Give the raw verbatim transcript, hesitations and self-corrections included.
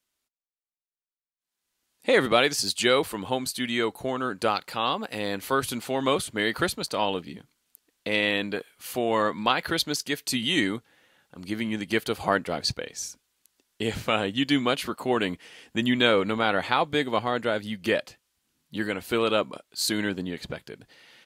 Hey everybody, this is Joe from home studio corner dot com, and first and foremost, Merry Christmas to all of you. And for my Christmas gift to you, I'm giving you the gift of hard drive space. If uh, you do much recording, then you know no matter how big of a hard drive you get, you're going to fill it up sooner than you expected.